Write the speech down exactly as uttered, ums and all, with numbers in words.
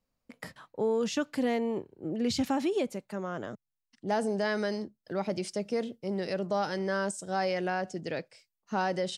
وشكرا لشفافيتك كمان. لازم دائما الواحد يفتكر إنه إرضاء الناس غاية لا تدرك، هذا